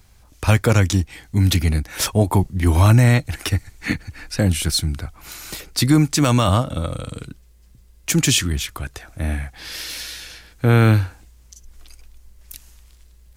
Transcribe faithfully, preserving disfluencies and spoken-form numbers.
발가락이 움직이는, 어, 그 묘하네. 이렇게 사연 주셨습니다. 지금쯤 아마, 어, 춤추시고 계실 것 같아요. 예. 어,